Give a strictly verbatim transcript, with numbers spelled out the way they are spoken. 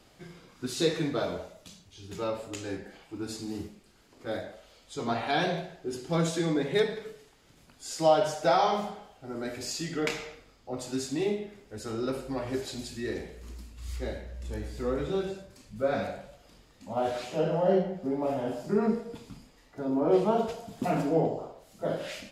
the second barrel, which is the barrel for the leg, for this knee. Okay, so my hand is posting on the hip, slides down, and I make a C grip onto this knee as I lift my hips into the air. Okay, so he throws it, bang. I straight away bring my hand through, come over, and walk. Okay,